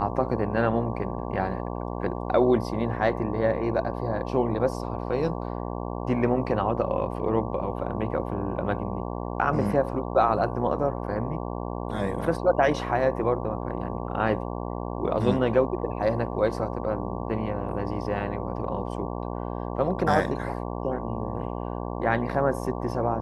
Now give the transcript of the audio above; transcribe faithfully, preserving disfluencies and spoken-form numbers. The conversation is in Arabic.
اعتقد ان انا ممكن يعني في الاول سنين حياتي اللي هي ايه بقى فيها شغل بس حرفيا، دي اللي ممكن اقعدها في اوروبا او في امريكا او في الاماكن دي، اعمل فيها فلوس بقى على قد ما اقدر، فاهمني؟ ايوه وفي نفس الوقت اعيش حياتي برضه يعني عادي، واظن جودة الحياة هناك كويسة، وهتبقى الدنيا لذيذة يعني، وهتبقى مبسوط. فممكن اقعد لي ايوه يعني يعني خمس ست سبع